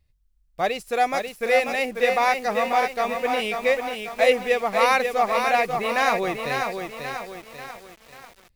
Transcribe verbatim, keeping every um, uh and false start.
परिश्रमक श्रेय नहि देबाक हमर कंपनीक एहि व्यवहारसँ हमरा घृणा होइत अछि।